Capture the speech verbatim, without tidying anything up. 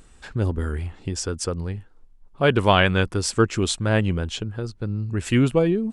Milbury, he said suddenly, I divine that this virtuous man you mention has been refused by you?